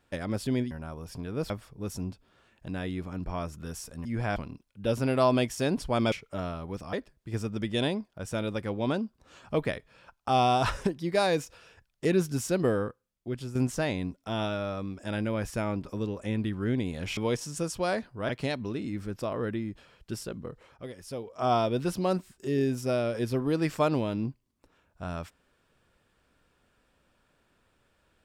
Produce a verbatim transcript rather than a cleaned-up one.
Okay, I'm assuming that you're now listening to this. I've listened, and now you've unpaused this, and you have one. Doesn't it all make sense? Why am I uh, with I? Because at the beginning, I sounded like a woman. Okay, uh, you guys, it is December, which is insane. Um, and I know I sound a little Andy Rooney-ish. Voice is this way, right? I can't believe it's already December. Okay, so uh, but this month is uh, is a really fun one. Uh,